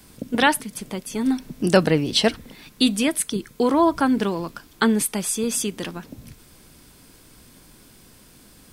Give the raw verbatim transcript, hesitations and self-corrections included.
Здравствуйте, Татьяна. Добрый вечер. И детский уролог-андролог Анастасия Сидорова.